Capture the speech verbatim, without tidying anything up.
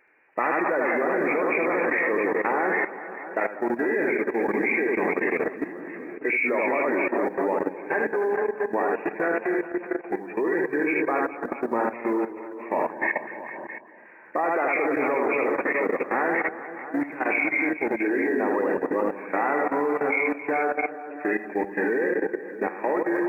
بعد در ایام هزار و سیصد و هشتاد و هشت در کنده حزب کمونیست جمهوری اصلاحات اجتماعی و مؤسس کرد کنترل حزب بر حکومت رو خواهد. بعد در سال هزار و سیصد و هشتاد و هشت او تأسیس کنگره نمایندگان خلق رو تشکیل کرد که این کنگره نهاد